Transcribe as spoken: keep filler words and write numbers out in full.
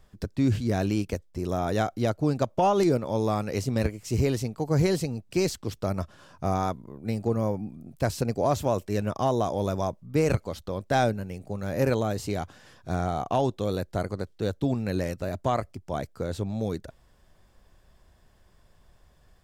tyhjää liiketilaa ja, ja kuinka paljon ollaan esimerkiksi Helsingin, koko Helsingin keskustan ää, niin kuin on, tässä niin kuin asfaltien alla oleva verkosto on täynnä niin kuin erilaisia ää, autoille tarkoitettuja tunneleita ja parkkipaikkoja ja sun muita.